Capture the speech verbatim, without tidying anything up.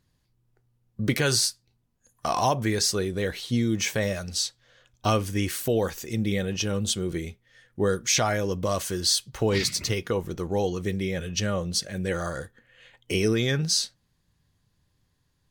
because obviously they're huge fans of the fourth Indiana Jones movie, where Shia LaBeouf is poised to take over the role of Indiana Jones, and there are aliens